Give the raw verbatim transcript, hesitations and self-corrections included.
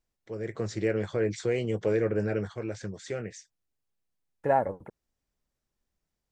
poder conciliar mejor el sueño, poder ordenar mejor las emociones. Claro,